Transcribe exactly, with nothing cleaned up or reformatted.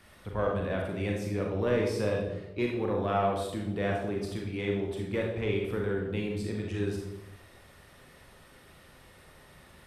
department after the N C double A said it would allow student athletes to be able to get paid for their names, images,